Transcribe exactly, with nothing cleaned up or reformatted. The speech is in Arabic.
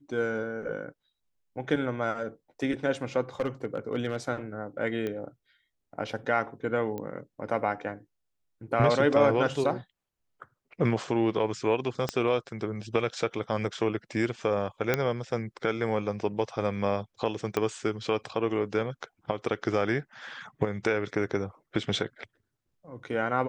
آه، ممكن لما تيجي تناقش مشروع التخرج تبقى تقول لي مثلا، أبقى أجي أشجعك وكده و- وأتابعك يعني. أنت ماشي. قريب انت أوي هتناقشه برضه صح؟ المفروض اه بس برضه في نفس الوقت انت بالنسبة لك شكلك عندك شغل كتير، فخلينا بقى مثلا نتكلم ولا نظبطها لما تخلص انت بس مشروع التخرج اللي قدامك، حاول تركز عليه ونتقابل. كده كده مفيش مشاكل. أوكي، أنا